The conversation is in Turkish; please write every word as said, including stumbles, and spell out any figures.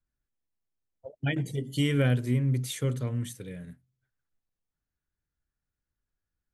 Aynı tepkiyi verdiğin bir tişört almıştır yani.